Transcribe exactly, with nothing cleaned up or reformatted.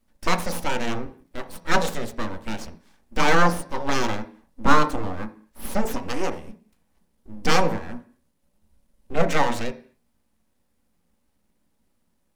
Texas Stadium, I just used by location, Dallas, Atlanta, Baltimore, Cincinnati, Denver, New Jersey,